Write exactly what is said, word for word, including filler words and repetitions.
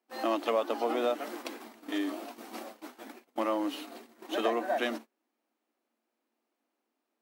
Nama treba ta pobjeda i moramo se dobro pripremiti.